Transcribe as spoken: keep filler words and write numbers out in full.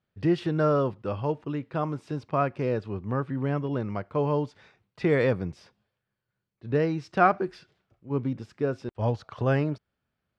Edition of the Hopefully Common Sense Podcast with Murphy Randall and my co-host, Terry Evans. Today's topics will be discussing false claims,